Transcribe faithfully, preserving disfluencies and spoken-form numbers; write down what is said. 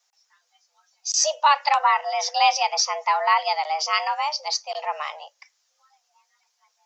S'hi pot trobar l'església de Santa Eulàlia de les Ànoves, d'estil romànic.